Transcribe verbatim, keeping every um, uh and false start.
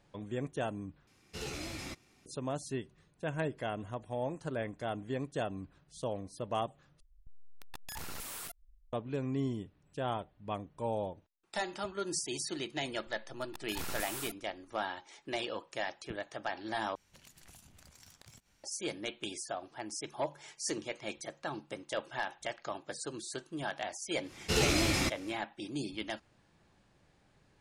ของเวียงจันทน์สมาชิกจะให้การรับร้องแถลงการเวียงจันทน์สองฉบับกับเรื่องนี้จากบางกอกท่านทอมรุ่นศรีสุฤทธิ์นายกรัฐมนตรีแถลงยืนยันว่าในโอกาสที่รัฐบาลลาวเสียนในปีสองพันสิบหกซึ่งเฮ็ดให้จะต้องเป็นเจ้าภาพจัดกองประชุมสุดยอดอาเซียนในกันยาปีนี้อยู่นะ